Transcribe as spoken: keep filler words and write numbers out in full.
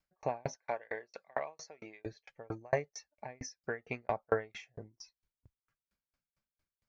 Glass cutters are also used for light ice breaking operations.